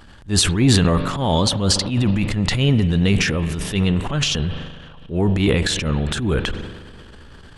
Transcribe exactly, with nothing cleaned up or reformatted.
This reason or cause must either be contained in the nature of the thing in question, or be external to it.